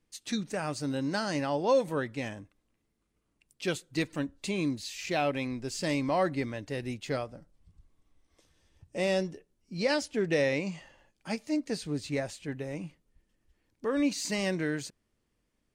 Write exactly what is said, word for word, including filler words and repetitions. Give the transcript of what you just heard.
It's two thousand nine all over again. Just different teams shouting the same argument at each other. And yesterday, I think this was yesterday, Bernie Sanders